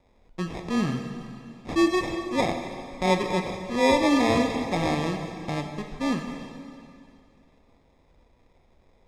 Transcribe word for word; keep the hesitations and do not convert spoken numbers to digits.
Instead, he was struck by the extraordinary size of the prince.